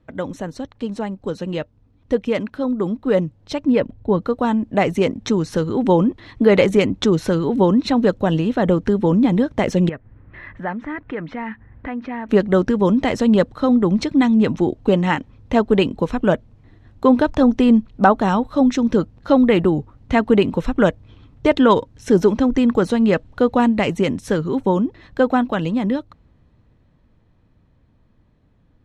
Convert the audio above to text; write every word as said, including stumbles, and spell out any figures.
hoạt động sản xuất kinh doanh của doanh nghiệp, thực hiện không đúng quyền, trách nhiệm của cơ quan đại diện chủ sở hữu vốn, người đại diện chủ sở hữu vốn trong việc quản lý và đầu tư vốn nhà nước tại doanh nghiệp, giám sát, kiểm tra, thanh tra việc đầu tư vốn tại doanh nghiệp không đúng chức năng, nhiệm vụ, quyền hạn theo quy định của pháp luật, cung cấp thông tin, báo cáo không trung thực, không đầy đủ theo quy định của pháp luật, tiết lộ, sử dụng thông tin của doanh nghiệp, cơ quan đại diện sở hữu vốn, cơ quan quản lý nhà nước